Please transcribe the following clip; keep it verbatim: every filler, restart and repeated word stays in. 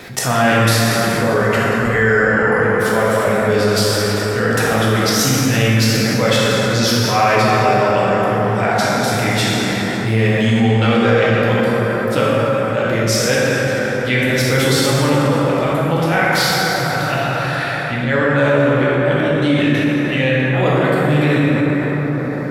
times before I return here or firefighting business, there are times where you see things and question, does this rise to the level of criminal acts investigation? And you will know that in the book. So, that being said, giving a special someone a criminal tax, uh, you never know when it needed. And I would recommend